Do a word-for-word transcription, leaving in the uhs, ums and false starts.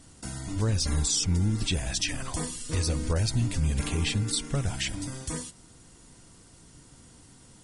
Bresnan Smooth Jazz Channel is a Bresnan Communications production.